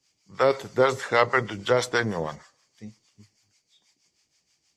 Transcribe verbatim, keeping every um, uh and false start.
That doesn't happen to just anyone.